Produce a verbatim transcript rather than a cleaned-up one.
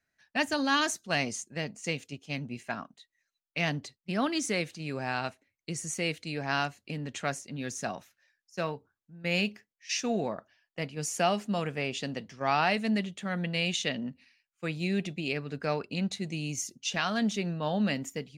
That's the last place that safety can be found. And the only safety you have is the safety you have in the trust in yourself. So make sure that your self-motivation, the drive and the determination for you to be able to go into these challenging moments that you